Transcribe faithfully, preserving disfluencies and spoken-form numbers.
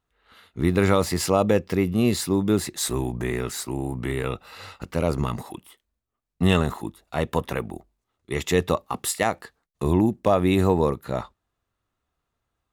Vydržal si slabé tri dní, slúbil si... Slúbil, slúbil. A teraz mám chuť. Nielen chuť, aj potrebu. Vieš, čo je to absťak? Hlúpa výhovorka.